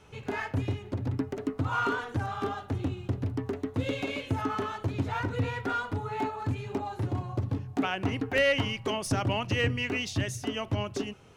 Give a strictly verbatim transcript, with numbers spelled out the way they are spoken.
Pas ni pays comme ça, bon Dieu, mi richesse si on continue.